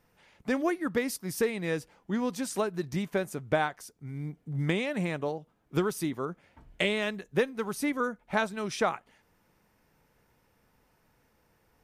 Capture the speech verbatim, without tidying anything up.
then what you're basically saying is we will just let the defensive backs manhandle the receiver, and then the receiver has no shot.